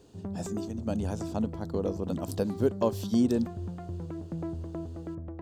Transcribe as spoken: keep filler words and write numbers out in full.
weiß ich nicht, wenn ich mal in die heiße Pfanne packe oder so, dann, auf, dann wird auf jeden